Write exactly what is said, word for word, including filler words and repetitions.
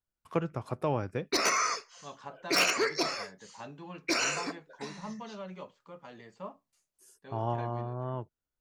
카카르타 갔다 와야 돼? 어, 갔다가 거기서 가야 돼. 반동을 단박에 거기서 한 번에 가는 게 없을걸, 발리에서? 내가 그렇게 알고 있는데. 아,